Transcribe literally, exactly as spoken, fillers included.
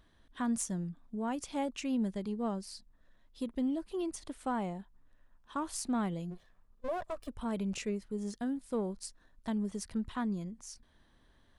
Handsome, white-haired dreamer that he was, he had been looking into the fire, half smiling, more occupied in truth with his own thoughts than with his companions.